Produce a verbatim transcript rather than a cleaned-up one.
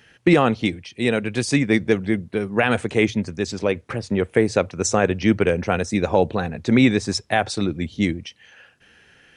beyond huge. You know, to, to see the, the, the ramifications of this is like pressing your face up to the side of Jupiter and trying to see the whole planet. To me, this is absolutely huge.